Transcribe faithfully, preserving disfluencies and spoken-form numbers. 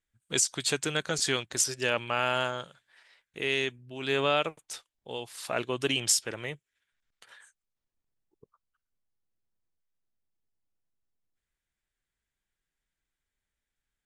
Escúchate una canción que se llama eh, Boulevard of algo Dreams, espérame.